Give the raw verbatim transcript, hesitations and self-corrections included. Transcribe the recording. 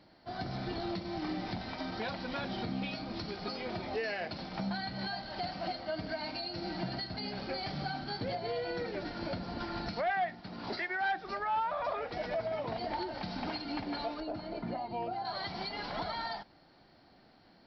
We have to match the keys with the music. Yeah. I'm not dependent on dragging through the business of the day. Wait! Keep your eyes on the road! Without really knowing anything.